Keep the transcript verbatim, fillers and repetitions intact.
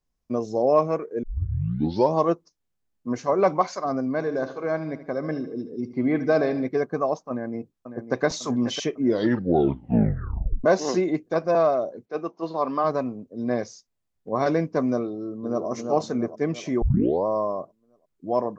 من الظواهر اللي ظهرت. مش هقول لك بحثا عن المال الى اخره، يعني ان الكلام ال- ال- الكبير ده، لان كده كده اصلا يعني التكسب مش شيء يعيب، بس ابتدى ابتدت تظهر معدن الناس. وهل انت من ال... من الاشخاص اللي بتمشي و... ورا